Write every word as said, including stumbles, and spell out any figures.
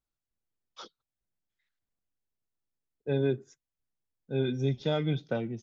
Evet. Evet, zeka göstergesi.